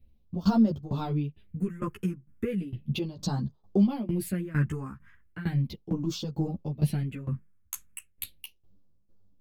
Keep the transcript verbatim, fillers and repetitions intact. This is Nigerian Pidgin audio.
Muhammad Buhari, Goodluck Ebele Jonathan, Umar Musa Yar'Adua, and Olusegun Obasanjo.